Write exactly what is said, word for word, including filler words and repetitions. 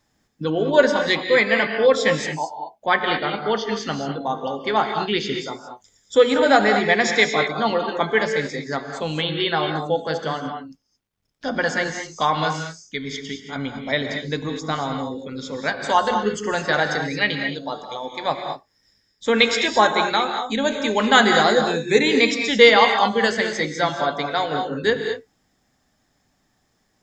இந்த ஒவ்வொரு சப்ஜெக்ட்டும் என்னென்ன போர்ஷன்ஸ் குவார்டர்லிக்கான போர்ஷன்ஸ் நம்ம வந்து பார்க்கலாம். ஓகேவா? English exam. ஸோ இருபதாம் தேதி வெனஸ்டே பார்த்தீங்கன்னா உங்களுக்கு computer science exam. So mainly நான் வந்து focused on computer science, commerce, chemistry, I mean biology, இந்த குரூப்ஸ் தான் நான் வந்து வந்து சொல்றேன். ஸோ அதர் குரூப் ஸ்டூடெண்ட்ஸ் யாராச்சும் இருந்தீங்கன்னா நீங்க வந்து பார்த்துக்கலாம். ஓகேவா? ஸோ நெக்ஸ்ட் பார்த்தீங்கன்னா இருபத்தி ஒன்னாம் தேதி, அதாவது very next day of computer science exam பார்த்தீங்கன்னா உங்களுக்கு வந்து